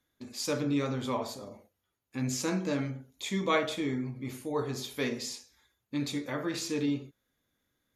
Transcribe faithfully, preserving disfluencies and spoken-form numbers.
seventy others also, and sent them two by two before his face into every city